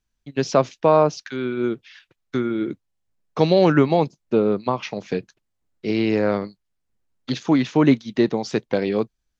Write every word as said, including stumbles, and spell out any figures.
Ils ne savent pas ce que, que- comment le monde euh, marche en fait. Et euh, il faut, il faut les guider dans cette période.